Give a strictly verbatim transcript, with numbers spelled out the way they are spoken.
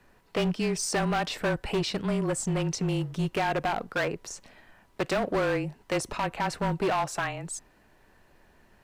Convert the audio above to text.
Thank you so much for patiently listening to me geek out about grapes. But don't worry, this podcast won't be all science.